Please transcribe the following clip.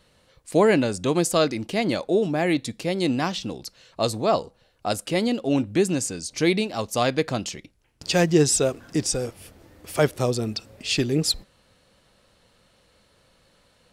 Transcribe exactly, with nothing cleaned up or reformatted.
Foreigners domiciled in Kenya or married to Kenyan nationals, as well as Kenyan-owned businesses trading outside the country. Charges, uh, it's uh, five thousand shillings.